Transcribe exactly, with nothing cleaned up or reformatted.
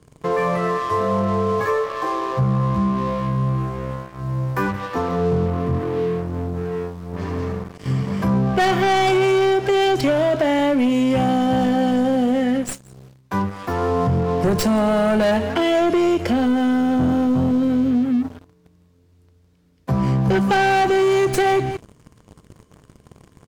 Where you build your barriers, the taller I become. The farther you take